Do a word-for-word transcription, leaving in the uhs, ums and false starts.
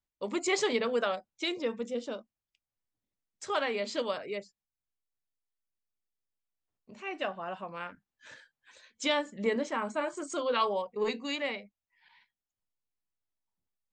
我不接受你的误导，坚决不接受。错的也是我，也是你太狡猾了好吗？竟然连着想三四次误导我违规嘞！